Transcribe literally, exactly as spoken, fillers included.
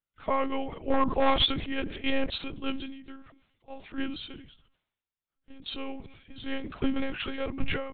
Chicago, or Boston if he had aunts that lived in either all three of the cities. And so his aunt in Cleveland actually got him a job.